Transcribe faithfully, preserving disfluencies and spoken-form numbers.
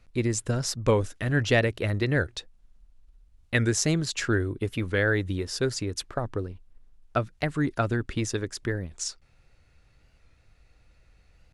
It is thus both energetic and inert. And the same is true, if you vary the associates properly, of every other piece of experience.